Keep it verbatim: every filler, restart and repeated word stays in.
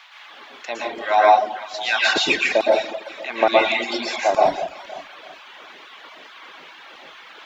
Tempura, Yashuka, and mayonnaise salad.